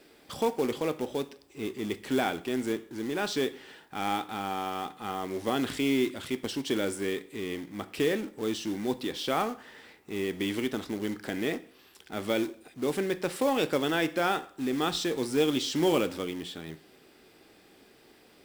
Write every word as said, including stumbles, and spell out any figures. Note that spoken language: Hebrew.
חוק או לכל הפחות לכלל, כן? זה, זה מילה שהמובן הכי, הכי פשוט שלה זה מקל או איזשהו מוט ישר, בעברית אנחנו אומרים קנה, אבל באופן מטאפורי הכוונה הייתה למה שעוזר לשמור על הדברים ישרים.